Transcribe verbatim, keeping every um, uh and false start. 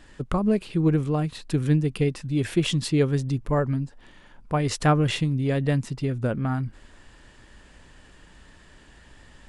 The public he would have liked to vindicate the efficiency of his department by establishing the identity of that man.